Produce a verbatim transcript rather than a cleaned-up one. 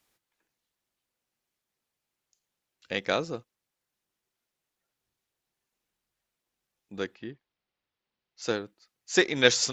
É em casa? Daqui? Certo. Sim, e neste,